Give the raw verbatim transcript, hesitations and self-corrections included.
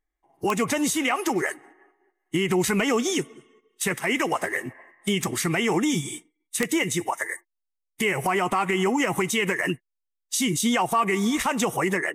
我就珍惜两种人，一种是没有义务且陪着我的人，一种是没有利益却惦记我的人。电话要打给永远会接的人，信息要发给一看就回的人，